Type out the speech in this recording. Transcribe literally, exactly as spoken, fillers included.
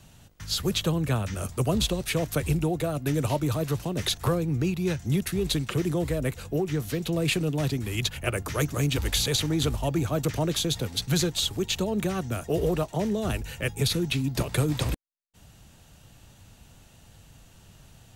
Switched On Gardener, the one-stop shop for indoor gardening and hobby hydroponics, growing media, nutrients including organic, all your ventilation and lighting needs, and a great range of accessories and hobby hydroponic systems. Visit Switched On Gardener or order online at S O G dot co dot A U.